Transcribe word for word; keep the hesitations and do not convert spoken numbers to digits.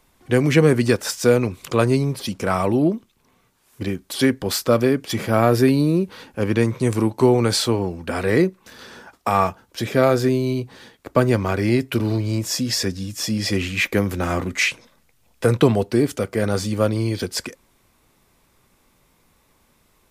kde můžeme vidět scénu klanění tří králů, kdy tři postavy přicházejí, evidentně v rukou nesou dary a přicházejí k paně Marii, trůnící, sedící s Ježíškem v náručí. Tento motiv, také nazývaný řecky